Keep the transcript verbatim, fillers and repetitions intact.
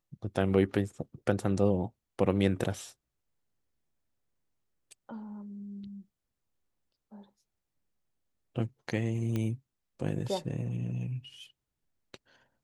Yo también voy pens- pensando por mientras. Am, a ver, Ok, puede ¿qué? ser.